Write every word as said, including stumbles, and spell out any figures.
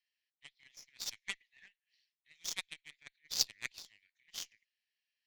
Donc, il faut la se rémunérer et vous souhaite de bonnes vacances, c'est moi qui suis en vacances.